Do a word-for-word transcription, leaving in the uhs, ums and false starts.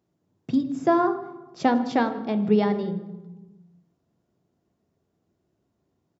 Pizza Cham Cham and Biryani